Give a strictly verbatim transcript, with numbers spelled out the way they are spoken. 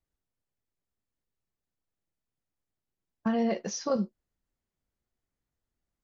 あれ、そう